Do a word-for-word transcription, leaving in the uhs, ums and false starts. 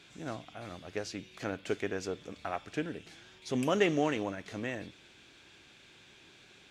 you know, I don't know, I guess he kind of took it as a, an opportunity. So Monday morning when I come in,